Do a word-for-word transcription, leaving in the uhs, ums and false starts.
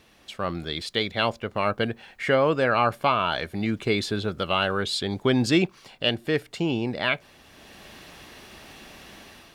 from the state health department show there are five new cases of the virus in Quincy and fifteen active.